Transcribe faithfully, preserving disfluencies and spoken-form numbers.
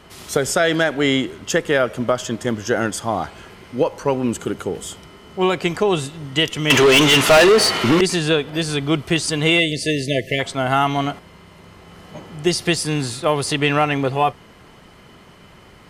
So say, Matt, we check our combustion temperature and it's high. What problems could it cause? Well, it can cause detrimental engine failures. Mm-hmm. This is a this is a good piston here. You can see there's no cracks, no harm on it. This piston's obviously been running with high